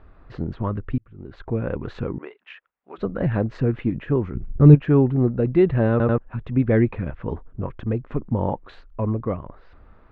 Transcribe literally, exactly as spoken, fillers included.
reasons why the people in the square were so rich was that they had so few children, and the children that they did have had to be very careful not to make footmarks on the grass.